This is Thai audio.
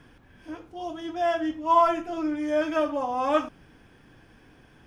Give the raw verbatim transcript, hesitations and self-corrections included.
พ่อมีแม่มีพ่อที่ต้องเลี้ยงอะบอส